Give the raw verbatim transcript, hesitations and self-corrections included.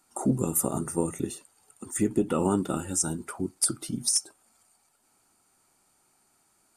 Kuba verantwortlich, und wir bedauern daher seinen Tod zutiefst.